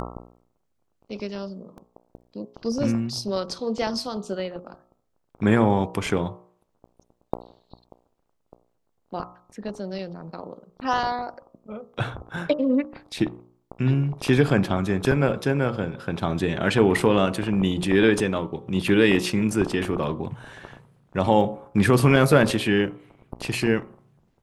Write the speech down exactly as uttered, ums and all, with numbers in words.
那个叫什么？不不是嗯，什么葱姜蒜之类的吧？没有哦，不是哦。哇，这个真的有难到我了。它，其嗯，其实很常见，真的真的很很常见。而且我说了，就是你绝对见到过，你绝对也亲自接触到过。然后你说葱姜蒜，其实其实。